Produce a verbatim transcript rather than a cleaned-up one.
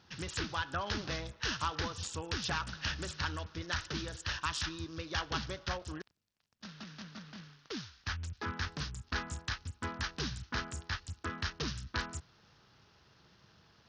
Me see what down there, I was so shocked. Me stand up in a place, I see me a watch me talk.